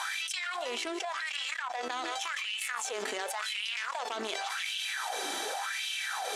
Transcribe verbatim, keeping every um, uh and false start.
进入女生战队的引导担当，是谁？目前可要在学业指导方面。